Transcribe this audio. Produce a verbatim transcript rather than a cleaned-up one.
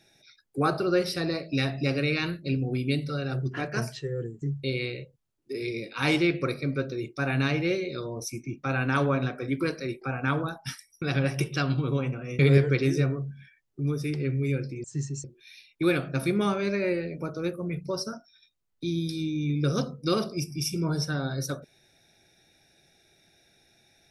Cuatro de ellas le, le- le agregan el movimiento de las Ah, está butacas. chévere. Sí. eh, de aire, por ejemplo, te disparan aire, o si te disparan agua en la película, te disparan agua. La verdad es que está muy bueno, es Ah, una experiencia divertido. muy, muy- sí, es muy divertida. Sí, sí, sí. Y bueno, la fuimos a ver eh, en Puerto Rico con mi esposa y los dos, los dos hi- hicimos esa, esa